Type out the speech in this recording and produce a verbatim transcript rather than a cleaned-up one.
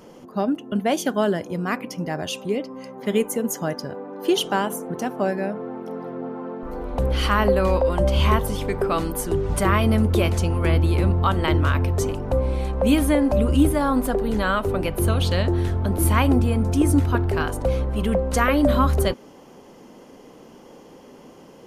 kommt und welche Rolle ihr Marketing dabei spielt, verrät sie uns heute. Viel Spaß mit der Folge! Hallo und herzlich willkommen zu deinem Getting Ready im Online-Marketing. Wir sind Luisa und Sabrina von Get Social und zeigen dir in diesem Podcast, wie du dein Hochzeit